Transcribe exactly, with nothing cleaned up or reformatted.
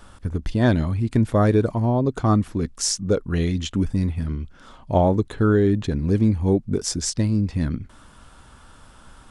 At the piano he confided all the conflicts that raged within him, all the courage and living hope that sustained him.